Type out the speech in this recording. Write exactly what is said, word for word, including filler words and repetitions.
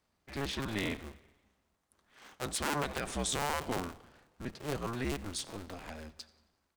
Leben. Und zwar mit der Versorgung, mit ihrem Lebensunterhalt.